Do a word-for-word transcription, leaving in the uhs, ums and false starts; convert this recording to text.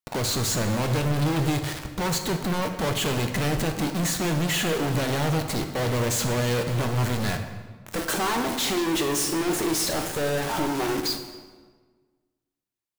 Kako su se moderni ljudi postupno počeli kretati i sve više udaljavati od ove svoje domovine. The climate changes northeast of the homeland.